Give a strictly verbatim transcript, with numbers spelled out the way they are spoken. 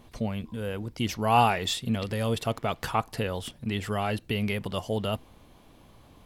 point uh, with these ryes. You know, they always talk about cocktails and these ryes being able to hold up